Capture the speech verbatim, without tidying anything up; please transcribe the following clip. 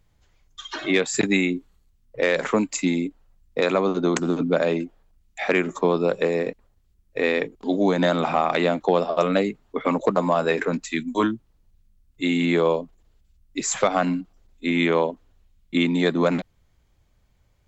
iyo sidii ee runtii ee labada dawladoodba ay xiriirkooda ee ee ugu weynaan lahaa ayaan ka wada hadalnay wuxuuna ku dhamaaday runtii guul iyo isfahan iyo niyad wanaag